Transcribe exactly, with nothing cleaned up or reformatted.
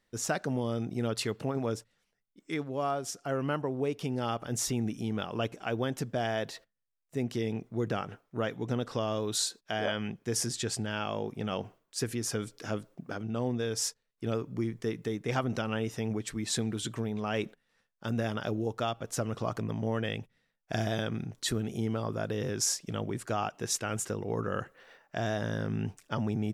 The second one, you know, to your point was, it was, I remember waking up and seeing the email. Like I went to bed thinking, we're done, right? We're going to close. Um, yeah. This is just now, you know, CFIUS have, have, have known this, you know, we, they, they, they haven't done anything, which we assumed was a green light. And then I woke up at seven o'clock in the morning um, to an email that is, you know, we've got this standstill order um, and we need